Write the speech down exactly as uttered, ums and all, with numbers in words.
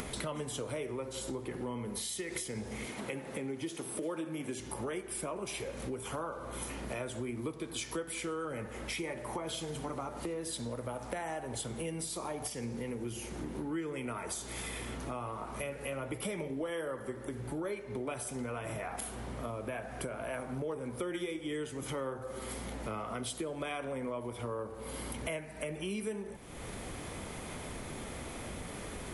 coming, so hey, let's look at Romans six, and, and, and it just afforded me this great fellowship with her as we looked at the scripture, and she had questions, what about this, and what about that, and some insights, and, and it was really nice. Uh, and, and I became aware of the, the great blessing that I have, uh, that uh, more than thirty-eight years with her, uh, I'm still madly in love with her, and, and even